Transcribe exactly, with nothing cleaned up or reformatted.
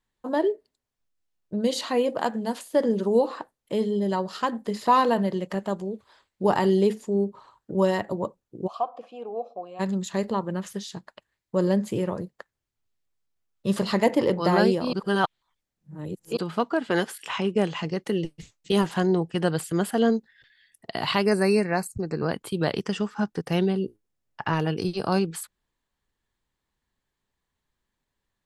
عمل مش هيبقى بنفس الروح اللي لو حد فعلًا اللي كتبه وألّفه و و وحَط فيه روحه يعني مش هيطلع بنفس الشكل، والّا أنتِ إيه رأيِك؟ يعني في الحاجات والله الإبداعية قصدي. أنا كنت بافكّر في نفس الحاجة، الحاجات اللي فيها فَن وكده، بس مثلًا آآ حاجة زي الرسم دلوقتي بقيت أشوفها بتتعمل على الAI بس